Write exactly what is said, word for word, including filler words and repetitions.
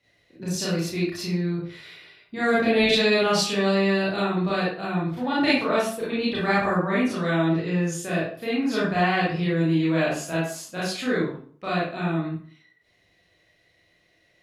necessarily speak to Europe and Asia and Australia. Um, but um, for one thing, for us that we need to wrap our brains around is that things are bad here in the U S. That's that's true. But um,